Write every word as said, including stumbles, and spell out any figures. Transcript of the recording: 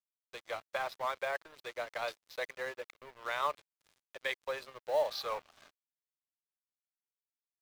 They've got fast linebackers. They got guys in the secondary that can move around and make plays on the ball. So